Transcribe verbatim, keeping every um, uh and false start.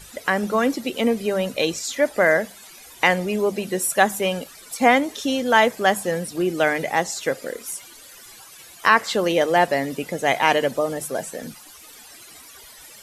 I'm going to be interviewing a stripper, and we will be discussing ten key life lessons we learned as strippers. Actually eleven, because I added a bonus lesson.